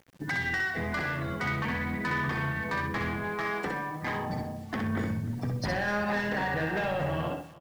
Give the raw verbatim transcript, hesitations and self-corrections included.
Tell me that you love